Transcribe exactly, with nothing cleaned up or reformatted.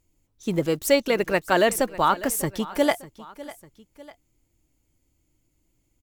இந்த வெப்சைட்ல இருக்கிற கலர்ஸ பாக்க சகிக்கல.